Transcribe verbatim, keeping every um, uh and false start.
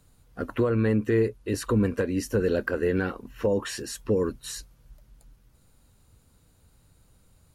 Actualmente es comentarista de la cadena Fox Sports.